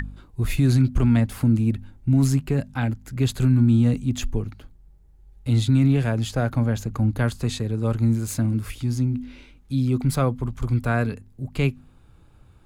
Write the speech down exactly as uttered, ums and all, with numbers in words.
O Fusing promete fundir música, arte, gastronomia e desporto. A Engenharia Rádio está à conversa com Carlos Teixeira, da organização do Fusing, e eu começava por perguntar o que é